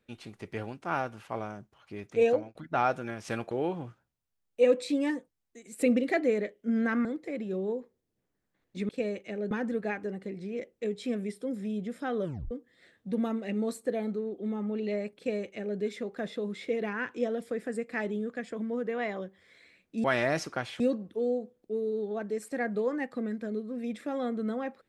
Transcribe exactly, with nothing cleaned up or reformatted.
E tinha que ter perguntado, falar, porque tem que tomar um Eu, cuidado, né? Você não corro? eu tinha, sem brincadeira, na manhã anterior, de que ela madrugada naquele dia, eu tinha visto um vídeo falando de uma, eh, mostrando uma mulher que ela deixou o cachorro cheirar e ela foi fazer carinho, o cachorro mordeu ela. E, Conhece o cachorro? e o, o, o adestrador, né, comentando do vídeo, falando, não é